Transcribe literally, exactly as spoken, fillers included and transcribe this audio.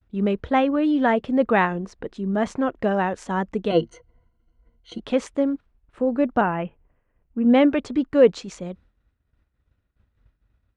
You may play where you like in the grounds, but you must not go outside the gate." She kissed them for goodbye. "Remember to be good," she said.